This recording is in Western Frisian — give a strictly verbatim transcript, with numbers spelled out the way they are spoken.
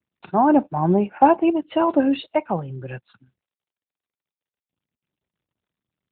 Snein op moandei waard yn itselde hús ek al ynbrutsen.